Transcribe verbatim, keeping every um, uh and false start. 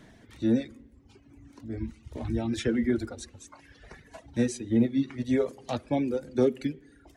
Yeni benim, yanlış yere girdik az kalsın. Neyse yeni bir video atmam da dört gün